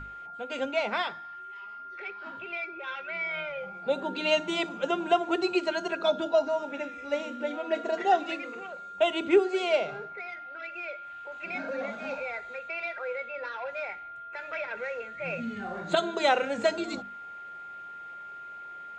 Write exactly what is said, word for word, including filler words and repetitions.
Nang kay khangge ha kai ku kilen yame noi ku kilen di adum lam khudi ki chala da kau thu kau thu bi lei lei bam lei tra da ji hey refugee noi gi ku kilen oi ra di mai te len oi ra di lao ne sang ba ya ra yin se sang ba ya ra sang gi